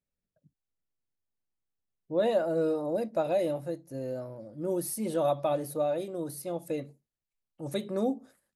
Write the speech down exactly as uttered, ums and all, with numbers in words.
Ouais, euh, ouais, pareil, en fait, euh, nous aussi, genre, à part les soirées, nous aussi, on fait, en fait, nous,